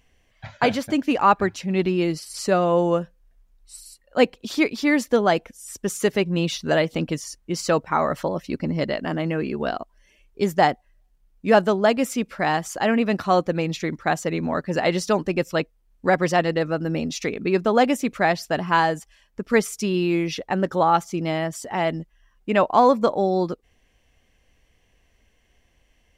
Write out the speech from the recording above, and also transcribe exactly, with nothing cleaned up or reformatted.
I just think the opportunity is so like here here's the like specific niche that I think is is so powerful if you can hit it, and I know you will, is that you have the legacy press. I don't even call it the mainstream press anymore because I just don't think it's like representative of the mainstream. But you have the legacy press that has the prestige and the glossiness and, you know, all of the old